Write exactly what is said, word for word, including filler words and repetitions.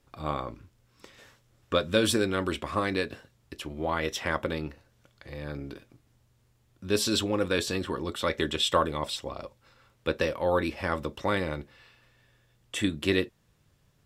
Um, but those are the numbers behind it. It's why it's happening. And this is one of those things where it looks like they're just starting off slow, but they already have the plan to get it